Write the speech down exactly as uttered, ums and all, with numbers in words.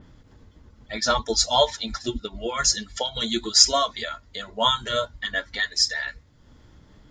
Examples of include the wars in former Yugoslavia, in Rwanda and Afghanistan.